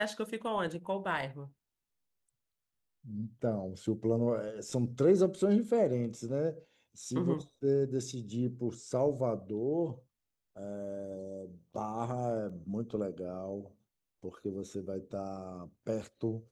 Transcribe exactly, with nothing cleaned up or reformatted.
acha que eu fico aonde? Em qual bairro? Então, se o plano é- são três opções diferentes, né? Se Uhum. você decidir por Salvador, é, Barra é muito legal, porque você vai estar perto.